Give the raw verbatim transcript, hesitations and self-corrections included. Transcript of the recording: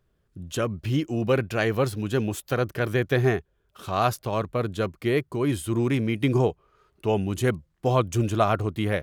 جب بھی Uber drivers مجھے مسترد کر دیتے ہیں، خاص طور پر جب کہ کوئی ضروری میٹنگ ہو، تو مجھے بہت جھنجھلاہٹ ہوتی ہے۔